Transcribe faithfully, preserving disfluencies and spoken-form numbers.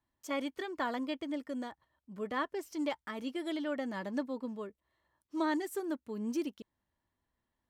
ചരിത്രം തളംകെട്ടിനിൽക്കുന്ന ബുഡാപെസ്റ്റിന്റെ അരികുകളിലൂടെ നടന്നുപോകുമ്പോൾ മനസ്സൊന്ന് പുഞ്ചിരിക്കും.